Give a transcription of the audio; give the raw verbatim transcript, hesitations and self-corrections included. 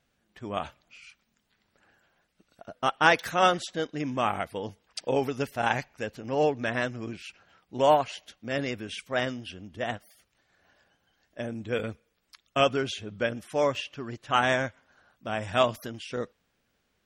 to us. I constantly marvel over the fact that an old man who's lost many of his friends in death, and uh, others have been forced to retire by health and circumstances,